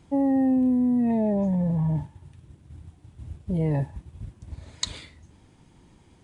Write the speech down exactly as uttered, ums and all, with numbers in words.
Uh, yeah.